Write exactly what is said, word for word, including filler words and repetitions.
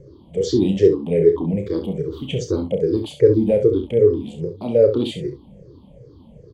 Si legge un breve comunicato dell'ufficio stampa dell'ex candidato del peronismo alla presidenza.